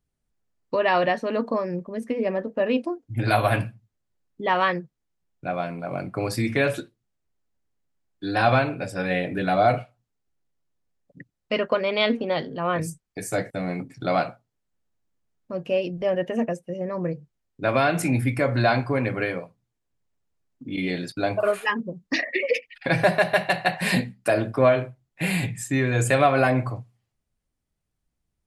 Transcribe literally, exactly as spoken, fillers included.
Por ahora solo con, ¿cómo es que se llama tu perrito? La van, Labán. la van, la van. Como si dijeras lavan, o sea, de, de lavar. Pero con N al final, Labán. Es exactamente, la van. Ok, ¿de dónde te sacaste ese nombre? La van significa blanco en hebreo y él es blanco. Perro blanco. Tal cual. Sí, o sea, se llama Blanco.